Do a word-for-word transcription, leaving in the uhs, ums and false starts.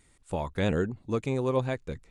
Falk entered, looking a little hectic.